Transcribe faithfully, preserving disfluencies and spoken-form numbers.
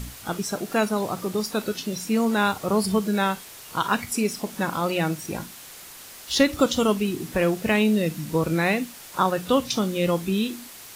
aby sa ukázalo ako dostatočne silná, rozhodná a akcieschopná aliancia. Všetko, čo robí pre Ukrajinu, je výborné, ale to, čo nerobí,